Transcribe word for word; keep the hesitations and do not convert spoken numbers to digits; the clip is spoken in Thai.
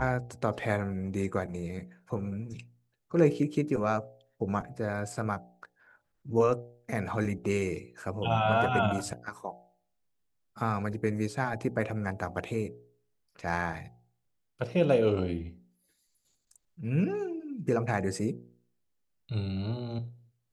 ถ้าตอบแทนมันดีกว่านี้ผมก็เลยคิดคิดอยู่ว่าผมอะจะสมัคร Work and Holiday ครับผอ่มมันจะเป็นวีาซ่าของอ่ามันจะเป็นวีซ่าที่ไปทำงานต่างประเทศใช่ประเทศอะไรเอ่ยอืมพี่ลองถ่ายดูสิอืม